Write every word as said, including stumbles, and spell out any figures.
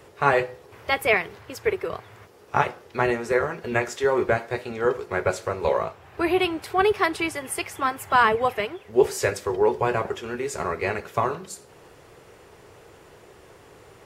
Hi. That's Aaron. He's pretty cool. Hi, my name is Aaron, and next year I'll be backpacking Europe with my best friend Laura. We're hitting twenty countries in six months by WOOFing. WOOF stands for Worldwide Opportunities on Organic Farms.